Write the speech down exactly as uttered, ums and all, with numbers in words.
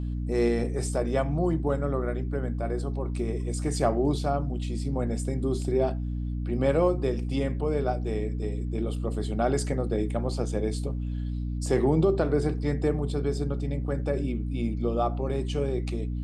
Eh, estaría muy bueno lograr implementar eso porque es que se abusa muchísimo en esta industria, primero del tiempo de, la, de, de, de los profesionales que nos dedicamos a hacer esto. Segundo, tal vez el cliente muchas veces no tiene en cuenta y, y lo da por hecho de que